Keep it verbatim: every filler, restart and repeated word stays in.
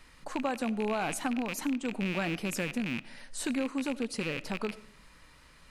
쿠바 정부와 상호 상주 공관 개설 등 수교 후속 조치를 적극